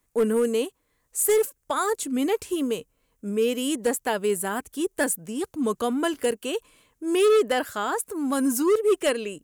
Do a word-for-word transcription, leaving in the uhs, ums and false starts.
انہوں نے صرف پانچ منٹ ہی میں میری دستاویزات کی تصدیق مکمل کر کے میری درخواست منظور بھی کر لی!